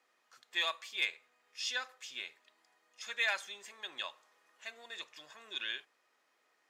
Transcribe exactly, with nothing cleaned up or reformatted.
극대화 피해, 취약 피해, 최대 하수인 생명력, 행운의 적중 확률을